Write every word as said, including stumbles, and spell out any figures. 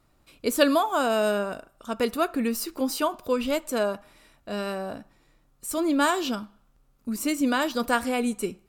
Et seulement, euh, rappelle-toi que le subconscient projette euh, euh, son image ou ses images dans ta réalité.